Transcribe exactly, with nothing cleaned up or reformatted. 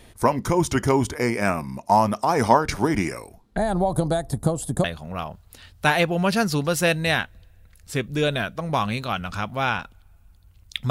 From Coast to Coast A M on iHeartRadio. And welcome back to Coast to Coast ของเราแต่ไอ้โปรโมชั่น ศูนย์เปอร์เซ็นต์ เนี่ยสิบเดือนเนี่ยต้องบอกงี้ก่อนนะครับว่า